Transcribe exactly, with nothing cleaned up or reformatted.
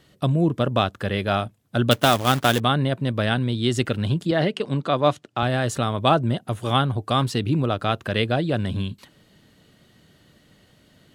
अमूर पर बात करेगा। अलबत्ता अफ़गान तालिबान ने अपने बयान में ये जिक्र नहीं किया है कि उनका वफ़द आया इस्लामाबाद में अफ़गान हुकाम से भी मुलाकात करेगा या नहीं।